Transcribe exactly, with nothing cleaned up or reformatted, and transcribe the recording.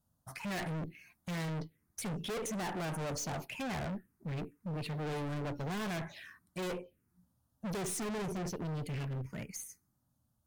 self-care. And, and to get to that level of self-care, right, whichever way you want to go up the ladder, it, there's so many things that we need to have in place.